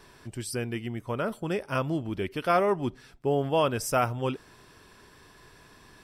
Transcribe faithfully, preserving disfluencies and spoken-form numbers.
توش زندگی میکنن خونه عمو بوده که قرار بود به عنوان سهم